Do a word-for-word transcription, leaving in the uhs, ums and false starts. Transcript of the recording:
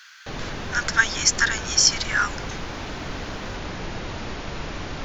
на твоей стороне сериал